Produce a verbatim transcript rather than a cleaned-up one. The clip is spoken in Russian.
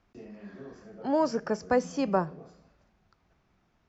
музыка спасибо